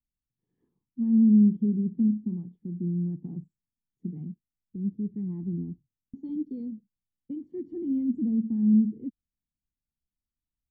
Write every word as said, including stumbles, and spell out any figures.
Rylan and Katie, thanks so much for being with us today. Thank you for having us. Thank you. Thanks for tuning in today, friends. If